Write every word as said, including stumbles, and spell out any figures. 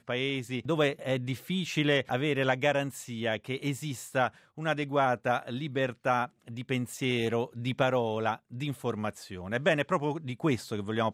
paesi dove è difficile avere la garanzia che esista un'adeguata libertà di pensiero, di parola, di informazione. Ebbene, è proprio di questo che vogliamo